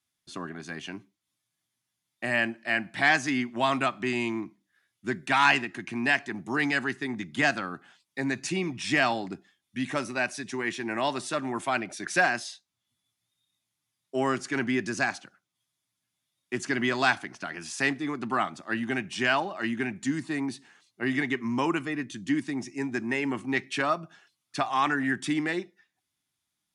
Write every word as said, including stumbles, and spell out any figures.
this organization. And, and Pazzi wound up being the guy that could connect and bring everything together. And the team gelled because of that situation. And all of a sudden we're finding success, or it's going to be a disaster. It's going to be a laughingstock. It's the same thing with the Browns. Are you going to gel? Are you going to do things? Are you going to get motivated to do things in the name of Nick Chubb to honor your teammate?